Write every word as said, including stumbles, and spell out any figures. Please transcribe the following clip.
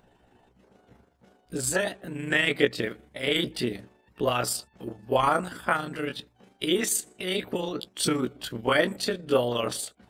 The negative eighty plus one hundred is equal to twenty dollars